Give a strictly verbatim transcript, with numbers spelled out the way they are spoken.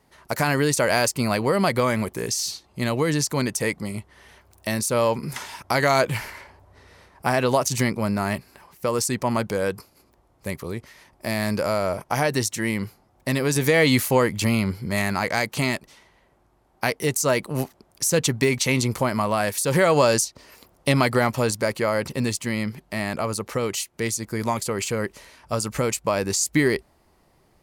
I kind of really start asking, like, where am I going with this? You know, where is this going to take me? And so I got, I had a lot to drink one night, fell asleep on my bed, thankfully. And uh, I had this dream, and it was a very euphoric dream, man. I, I can't, I it's like w- such a big changing point in my life. So here I was in my grandpa's backyard in this dream, and I was approached, basically, long story short, I was approached by the spirit